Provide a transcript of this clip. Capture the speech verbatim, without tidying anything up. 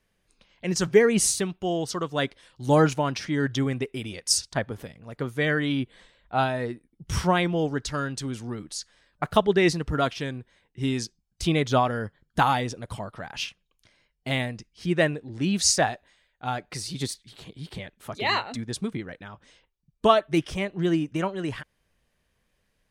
And it's a very simple sort of like Lars von Trier doing The Idiots type of thing, like a very uh, primal return to his roots. A couple days into production, his teenage daughter dies in a car crash. And he then leaves set because uh, he just he can't, he can't fucking yeah. do this movie right now. But they can't really, they don't really have